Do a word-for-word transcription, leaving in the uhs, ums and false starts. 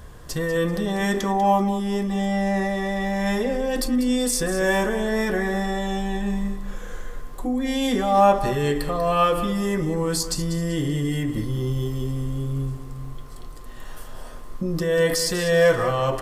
Tende Domine et miserere, quia peccavimus tibi. Dextera